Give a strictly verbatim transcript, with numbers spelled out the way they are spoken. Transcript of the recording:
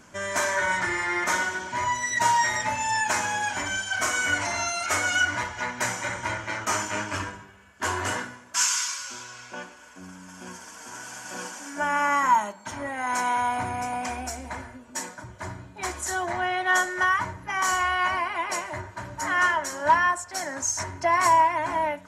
My dream, it's a weight on my back. I'm lost in a stack